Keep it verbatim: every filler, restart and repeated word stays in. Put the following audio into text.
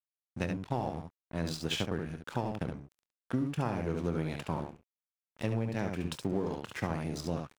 Then Paul, as the shepherd had called him, grew tired of living at home, and went out into the world to try his luck.